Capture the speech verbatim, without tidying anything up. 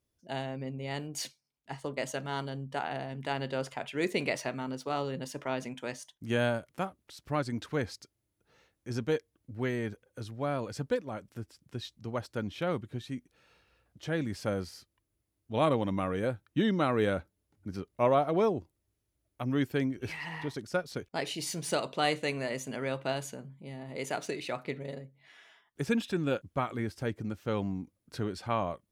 Um, in the end, Ethel gets her man, and um, Diana Doe's character Ruthien gets her man as well in a surprising twist. Yeah, that surprising twist is a bit weird as well. It's a bit like the the, the West End show, because she, Chailey says, well, I don't want to marry her. You marry her. And he says, all right, I will. And Ruthien yeah. just accepts it. Like she's some sort of plaything that isn't a real person. Yeah, it's absolutely shocking, really. It's interesting that Batley has taken the film to its heart.